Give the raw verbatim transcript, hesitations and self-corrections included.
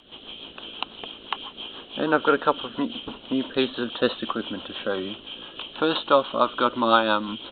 And I've got a couple of new, new pieces of test equipment to show you. First off, I've got my um,